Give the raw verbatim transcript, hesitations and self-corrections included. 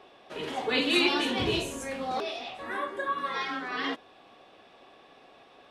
When you think this.